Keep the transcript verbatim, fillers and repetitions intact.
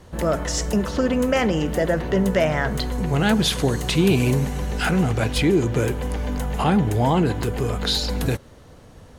books, including many that have been banned. When I was fourteen, I don't know about you, but I wanted the books that